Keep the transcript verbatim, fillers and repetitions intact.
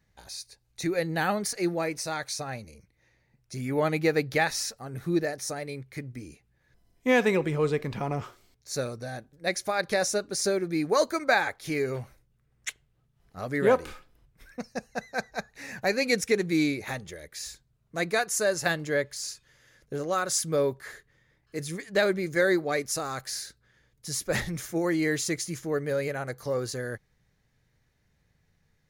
asked to announce a White Sox signing. Do you want to give a guess on who that signing could be? Yeah, I think it'll be Jose Quintana. So that next podcast episode will be Welcome Back, Hugh. I'll be ready. Yep. I think it's going to be Hendricks. My gut says Hendricks. There's a lot of smoke. It's that would be very White Sox to spend four years, sixty-four million dollars on a closer.